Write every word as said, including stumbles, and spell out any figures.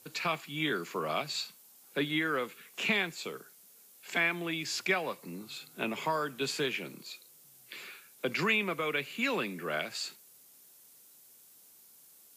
A tough year for us, a year of cancer, family skeletons, and hard decisions. A dream about a healing dress